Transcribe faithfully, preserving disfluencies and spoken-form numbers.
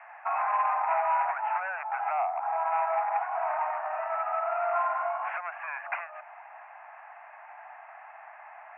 Well, it's really bizarre. Some of Sue's kids